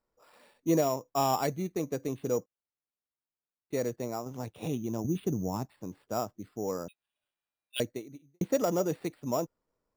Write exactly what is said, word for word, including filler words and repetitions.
You know, uh, I do think that things should open the other thing, I was like, "Hey, you know, we should watch some stuff before" like, they they said another six months.